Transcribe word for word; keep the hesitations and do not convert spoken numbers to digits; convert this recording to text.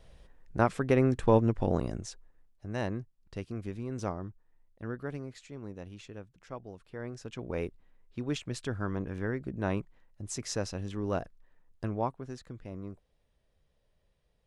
not forgetting the twelve Napoleons, and then taking Vivian's arm, and regretting extremely that he should have the trouble of carrying such a weight, he wished Mister Herman a very good night and success at his roulette, and walked with his companion